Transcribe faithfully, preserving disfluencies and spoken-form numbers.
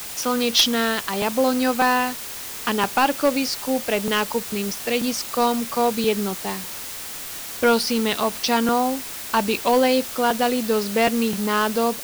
Slnečná a Jabloňová a na parkovisku pred nákupným strediskom Coop Jednota. Prosíme občanov, aby olej vkladali do zberných nádob